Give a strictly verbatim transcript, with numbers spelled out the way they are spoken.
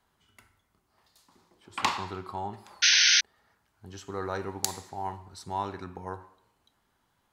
just in front of the cone. And just with our lighter we're going to form a small little burr